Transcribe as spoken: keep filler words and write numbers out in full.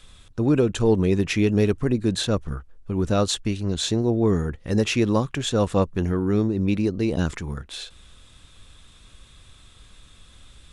The widow told me that she had made a pretty good supper, but without speaking a single word, and that she had locked herself up in her room immediately afterwards.